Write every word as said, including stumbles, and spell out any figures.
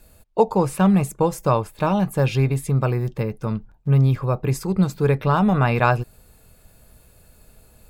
Oko osamnaest posto Australaca živi s invaliditetom, no njihova prisutnost u reklamama i različitim